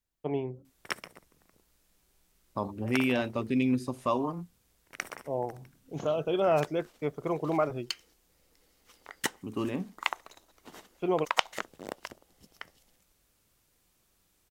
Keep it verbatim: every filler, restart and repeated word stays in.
صميم. طب هي انت قلت لي نجم الصف اول. اه انت تقريبا هتلاقيك فاكرهم كلهم ما عدا هي. بتقول ايه؟ فيلم